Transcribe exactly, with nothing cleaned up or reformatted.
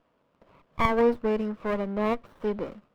always waiting for the next city.